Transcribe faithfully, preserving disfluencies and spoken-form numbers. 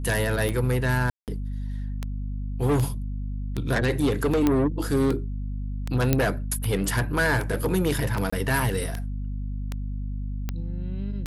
ใจอะไรก็ไม่ได้โอ้รายละเอียดก็ไม่รู้คือมันแบบเห็นชัดมากแต่ก็ไม่มีใครทำอะไรได้เลยอ่ะ